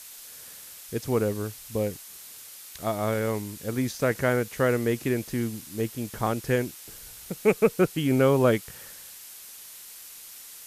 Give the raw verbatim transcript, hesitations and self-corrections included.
it's whatever. But I, I um at least I kind of try to make it into making content. You know, like